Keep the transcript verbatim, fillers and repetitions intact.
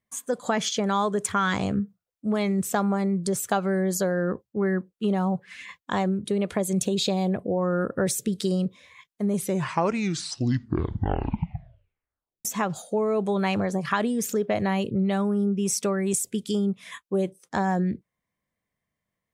ask the question all the time when someone discovers or we're, you know, I'm doing a presentation or or speaking and they say, how do you sleep at night? Have horrible nightmares. Like, how do you sleep at night knowing these stories, speaking with um